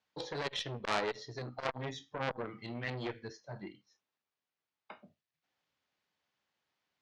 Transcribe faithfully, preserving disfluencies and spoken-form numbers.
Selection bias is an obvious problem in many of the studies.